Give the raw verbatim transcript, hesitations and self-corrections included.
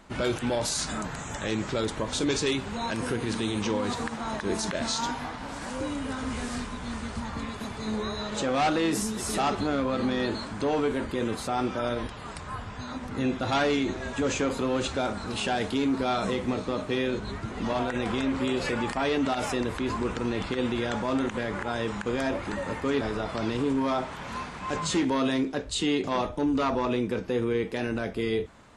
Both moss in close proximity, and cricket is being enjoyed to its best. चवालीस सातवें over में दो wicket के नुकसान पर इंतहाई जोशो खरोश का शायकीन का एक मरतबा फिर बॉलर ने गेंद की, उसे दिफाई अंदाज से नफीस बुटर ने खेल दिया। बॉलर बैक ड्राइव बगैर कोई इजाफा नहीं हुआ। अच्छी बॉलिंग, अच्छी और उम्दा बॉलिंग करते हुए कनाडा के